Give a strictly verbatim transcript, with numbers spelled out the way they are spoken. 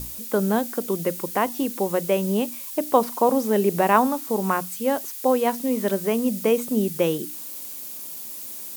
тъна като депутати и поведение е по-скоро за либерална формация с по-ясно изразени десни идеи.